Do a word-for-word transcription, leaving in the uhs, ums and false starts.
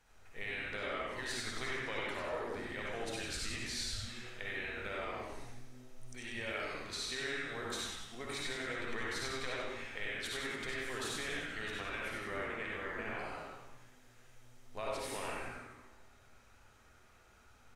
And uh, here's the completed by Carl, the upholstery seats, and uh, the uh, the steering works looks good. Got the brakes hooked up, and it's ready to take for a spin. Here's my nephew riding it right now. Lots of fun.